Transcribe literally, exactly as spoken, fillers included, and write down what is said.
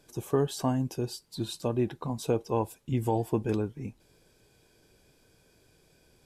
The first scientists to study the concept of evolvability.